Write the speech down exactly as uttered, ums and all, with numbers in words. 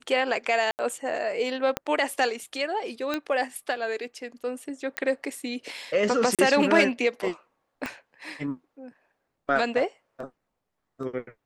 siquiera la cara, o sea, él va por hasta la izquierda y yo voy por hasta la derecha, entonces yo creo que sí Eso va a pasar sí un buen tiempo. ¿Mandé?